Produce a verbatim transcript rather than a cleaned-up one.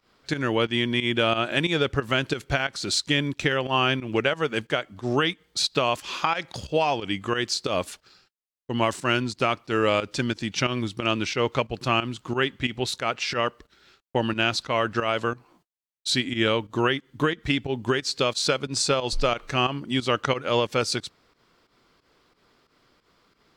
or whether you need uh, any of the preventive packs, the skin care line, whatever, they've got great stuff, high quality, great stuff from our friends, Doctor Uh, Timothy Chung, who's been on the show a couple times. Great people. Scott Sharp, former NASCAR driver, C E O. Great, great people, great stuff. seven cells dot com. Use our code L F S six.